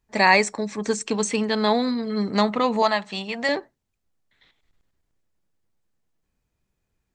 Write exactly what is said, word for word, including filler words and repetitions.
Traz com frutas que você ainda não, não provou na vida.